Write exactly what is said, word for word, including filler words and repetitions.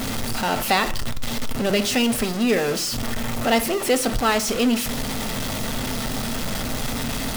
uh, fat. You know, they train for years. But I think this applies to any